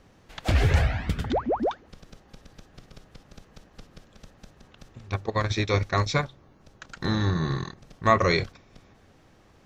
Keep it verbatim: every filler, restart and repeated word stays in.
Tampoco necesito descansar. Mmm, mal rollo.